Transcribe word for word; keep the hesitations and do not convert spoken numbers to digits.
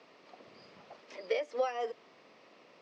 This was